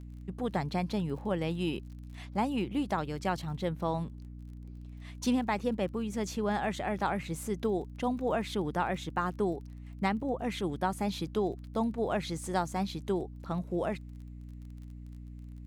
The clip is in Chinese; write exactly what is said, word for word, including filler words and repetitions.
局部短暂阵雨或雷雨，兰屿、绿岛有较强阵风。今天白天北部预测气温二十二到二十四度，中部二十五到二十八度，南部二十五到三十度，东部二十四到三十度，澎湖二